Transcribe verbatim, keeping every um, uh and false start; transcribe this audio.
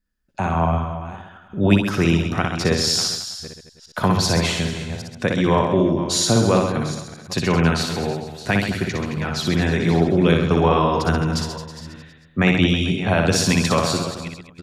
our weekly practice conversation that you are all so welcome to join us for. Thank you for joining us. We know that you're all over the world and maybe uh, listening to us